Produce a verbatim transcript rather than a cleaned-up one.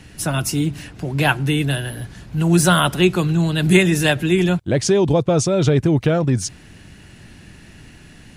sentier pour garder le, nos entrées, comme nous, on aime bien les appeler, là. L'accès au droit de passage a été au cœur des